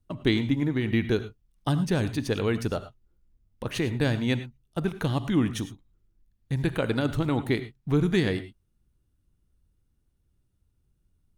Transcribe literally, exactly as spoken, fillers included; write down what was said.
പെയിന്റിങ്ങിന് വേണ്ടിയിട്ട് അഞ്ചാഴ്ച ചെലവഴിച്ചതാ. പക്ഷെ എന്റെ അനിയൻ അതിൽ കാപ്പി ഒഴിച്ചു. എന്റെ കഠിനാധ്വാനമൊക്കെ വെറുതെയായി.